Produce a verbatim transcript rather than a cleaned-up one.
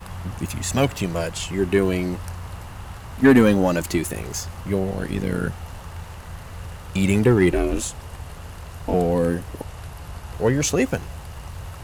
if you smoke too much, you're doing you're doing one of two things. You're either eating Doritos or or you're sleeping.